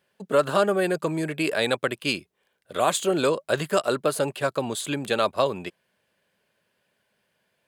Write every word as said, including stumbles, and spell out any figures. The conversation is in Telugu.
ప్రధానమైన కమ్యూనిటీ అయినప్పటికీ, రాష్ట్రంలో అధిక అల్పసంఖ్యాక ముస్లిం జనాభా ఉంది.